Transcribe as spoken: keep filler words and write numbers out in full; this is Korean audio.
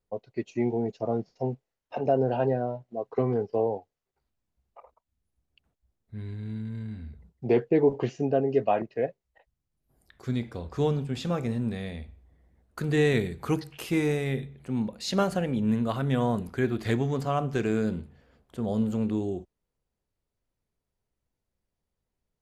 어떻게 주인공이 저런 성, 판단을 하냐, 막 그러면서 음, 뇌 빼고 글 쓴다는 게 말이 돼? 그니까. 그거는 좀 심하긴 했네. 근데 그렇게 좀 심한 사람이 있는가 하면 그래도 대부분 사람들은 좀 어느 정도